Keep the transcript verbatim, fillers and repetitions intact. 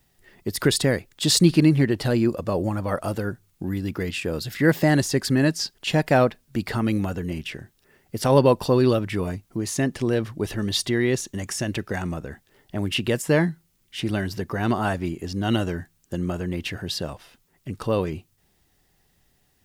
It's Chris Terry, just sneaking in here to tell you about one of our other really great shows. If you're a fan of Six Minutes, check out Becoming Mother Nature. It's all about Chloe Lovejoy, who is sent to live with her mysterious and eccentric grandmother. And when she gets there, she learns that Grandma Ivy is none other than Mother Nature herself. And Chloe